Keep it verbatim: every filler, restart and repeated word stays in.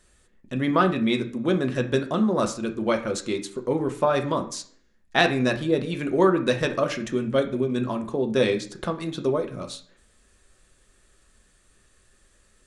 and reminded me that the women had been unmolested at the White House gates for over five months, adding that he had even ordered the head usher to invite the women on cold days to come into the White House.